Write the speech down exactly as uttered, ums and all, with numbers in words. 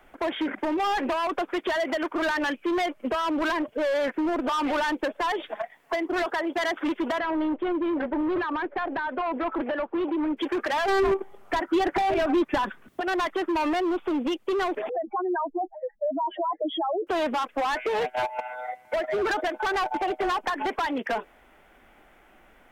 Apă și spumă, două auto speciale de lucru la înălțime, două ambulanțe SMUR, două ambulanțe SAJ pentru localizarea și lichidarea unui incendiu izbucnit la mansarda a două blocuri de locuit din municipiul Craiova, cartier Craiova. Până în acest moment nu sunt victime, persoanele au fost evacuate și autoevacuate. O singură persoană a suferit un atac de panică.